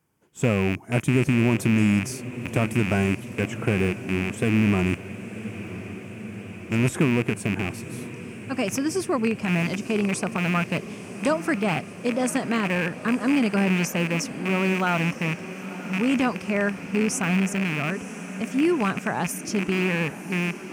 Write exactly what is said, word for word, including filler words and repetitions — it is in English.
So after you go through your wants and needs, you talk to the bank, you got your credit, you're saving your money, then let's go look at some houses. Okay, so this is where we come in, educating yourself on the market. Don't forget, it doesn't matter. I'm, I'm going to go ahead and just say this really loud and clear. We don't care whose sign is in the yard. If you want for us to be your, your